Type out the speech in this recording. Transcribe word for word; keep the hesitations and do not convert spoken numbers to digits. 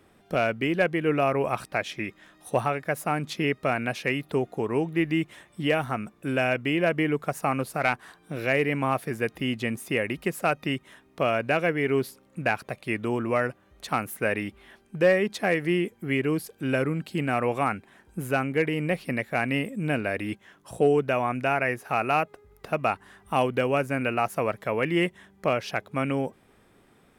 په بیلابیلو لارو اخته شي، خو هغه کسان چې په نشه‌یي توکو روږدي دي یا هم له بیلابیلو کسانو سره غیر محافظتي جنسي اړیکې ساتي په دغه ویروس د اخته کېدو لوړ چانس لري. د ایچ آی وي ویروس لرونکي ناروغان ځانګړي نښې نښانې نه لري، خو دوامداره اسهالات، تبه او د وزن له لاسه ورکول یې په شکمنو